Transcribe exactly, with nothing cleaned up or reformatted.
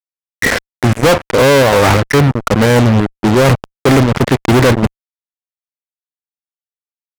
بالظبط اه وعلى سنه كمان واتجاه كل الماتشات الكبيرة